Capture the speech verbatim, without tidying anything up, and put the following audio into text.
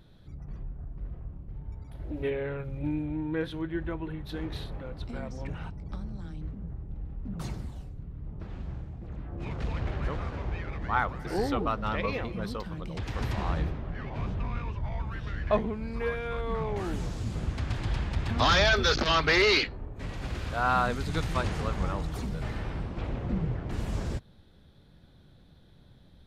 Yeah, mess with your double heat sinks. That's a bad one. Online. Nope. Wow, this is so bad now. I'm opening myself from an ult for five. Oh no! I am the zombie! Ah, uh, it was a good fight until everyone else jumped in.